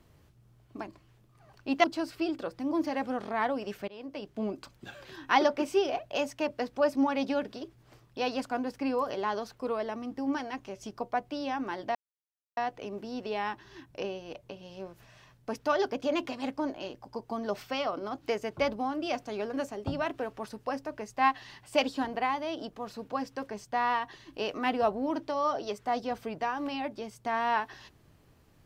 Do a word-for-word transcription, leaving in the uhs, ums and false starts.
Bueno, y tengo muchos filtros, tengo un cerebro raro y diferente y punto. A lo que sigue es que después muere Yorkie y ahí es cuando escribo El lado oscuro de la mente humana, que es psicopatía, maldad, envidia, eh, eh, pues todo lo que tiene que ver con, eh, con, con lo feo, ¿no? Desde Ted Bundy hasta Yolanda Saldívar, pero por supuesto que está Sergio Andrade y por supuesto que está eh, Mario Aburto y está Jeffrey Dahmer y está